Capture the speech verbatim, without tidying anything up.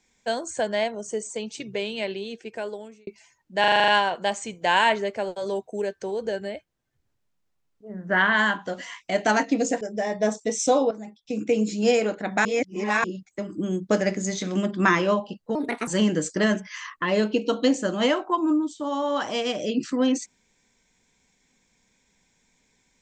cansa, né? Você se sente bem ali, fica longe da, da cidade, daquela loucura toda, né? Exato. Eu estava aqui, você da- das pessoas, né, que quem tem dinheiro, trabalha, que tem um um poder aquisitivo muito maior, que compra fazendas grandes. Aí eu que estou pensando, eu como não sou é, influenciadora